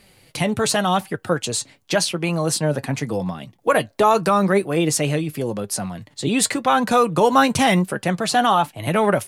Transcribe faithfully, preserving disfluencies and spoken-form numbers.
ten percent off your purchase just for being a listener of the Country Gold Mine. What a doggone great way to say how you feel about someone. So use coupon code gold mine ten for ten percent off and head over to